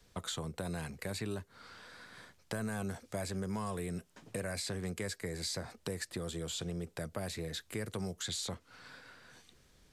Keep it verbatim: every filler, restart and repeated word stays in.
Jakso on tänään käsillä. Tänään pääsemme maaliin eräässä hyvin keskeisessä tekstiosiossa, nimittäin pääsiäiskertomuksessa,